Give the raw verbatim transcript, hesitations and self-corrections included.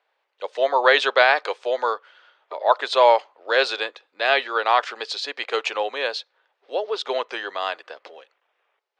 A former Razorback, a former Arkansas resident, now you're in Oxford, Mississippi coaching Ole Miss. What was going through your mind at that point?